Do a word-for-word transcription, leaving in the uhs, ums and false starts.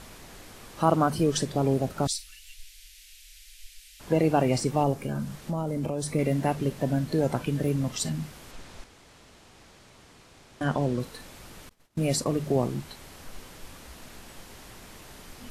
Harmaat hiukset valuivat kasvoille. Veri värjäsi valkean, maalinroiskeiden täplittämän työtakin rinnuksen. Enää ollut. Mies oli kuollut.